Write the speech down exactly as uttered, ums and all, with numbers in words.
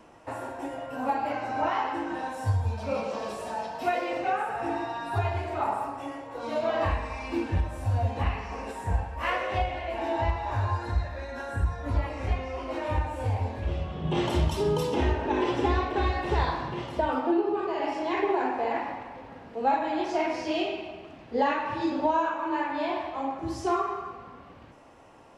On va faire droite, gauche. Soit du corps, soit du corps. Je relaxe. Relaxe. Arrière avec le bassin. J'accepte de l'arrière. Dans le mouvement Tadasana qu'on va faire, on va venir chercher l'appui droit en arrière en poussant